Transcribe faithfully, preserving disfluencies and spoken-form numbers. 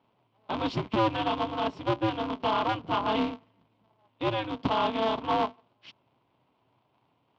ama shirkeennana ama munaasabadeenanu daaran tahay inaynu taageerno